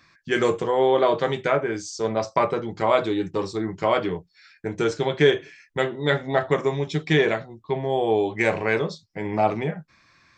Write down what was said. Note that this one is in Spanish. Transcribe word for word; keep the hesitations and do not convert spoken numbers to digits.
y el otro, la otra mitad es, son las patas de un caballo y el torso de un caballo. Entonces como que me, me- me acuerdo mucho que eran como guerreros en Narnia